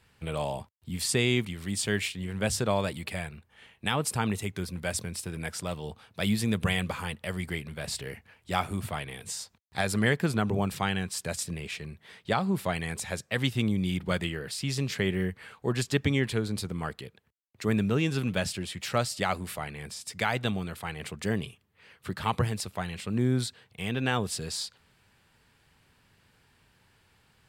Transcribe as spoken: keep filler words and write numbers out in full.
it all. You've saved, you've researched, and you've invested all that you can. Now it's time to take those investments to the next level by using the brand behind every great investor, Yahoo Finance. As America's number one finance destination, Yahoo Finance has everything you need, whether you're a seasoned trader or just dipping your toes into the market. Join the millions of investors who trust Yahoo Finance to guide them on their financial journey. For comprehensive financial news and analysis,